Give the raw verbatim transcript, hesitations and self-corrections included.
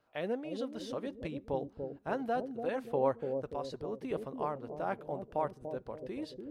enemies of the Soviet people, and that, therefore, the possibility of an armed attack on the part of the deportees